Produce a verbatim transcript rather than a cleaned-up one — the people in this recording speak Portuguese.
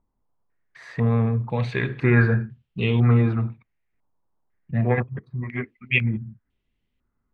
Sim, com certeza. Eu mesmo. Um bom dia comigo.